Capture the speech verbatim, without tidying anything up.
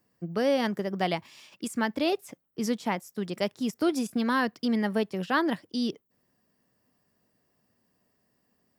Бэнк и так далее. И смотреть, изучать студии, какие студии снимают именно в этих жанрах, и